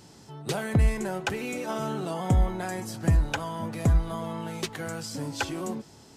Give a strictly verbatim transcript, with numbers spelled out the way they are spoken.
Learning to be alone, nights been long and lonely, girl, since you